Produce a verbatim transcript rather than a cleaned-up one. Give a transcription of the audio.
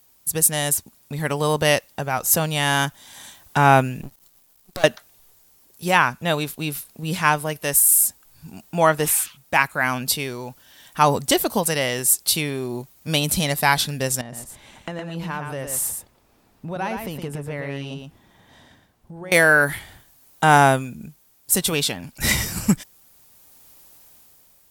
business. We heard a little bit about Sonia. Um, but yeah, no, we've, we've, we have like this, more of this background to how difficult it is to maintain a fashion business. And then we have this, what I think is a very rare, um, situation.